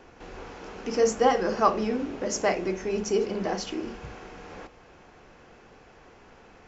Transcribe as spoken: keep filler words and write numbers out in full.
because that will help you respect the creative industry